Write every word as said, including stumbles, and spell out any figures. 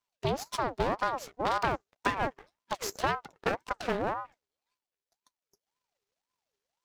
These two buildings made it by extinct Doctor Who.